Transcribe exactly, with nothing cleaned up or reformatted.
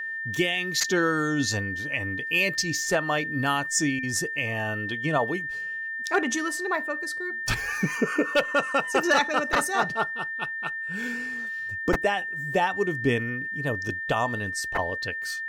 gangsters and and anti-Semite Nazis, and you know we. Oh, did you listen to my focus group? That's exactly what they said. But that that would have been, you know, the dominance politics.